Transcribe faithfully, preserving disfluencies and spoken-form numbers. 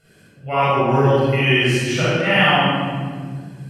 while the world is shut down,